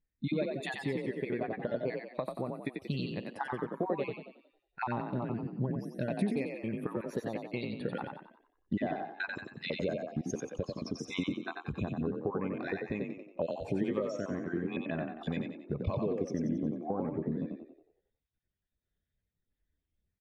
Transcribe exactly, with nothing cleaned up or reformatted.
you like to just see your favorite actor here, plus one fifteen at the time of recording uh, on Wednesday, uh, Tuesday afternoon for Wednesday night in Toronto. Yeah, exactly. So plus one sixteen at the time of recording. I think all three of us are in agreement, and I think the public is going to be even more in agreement.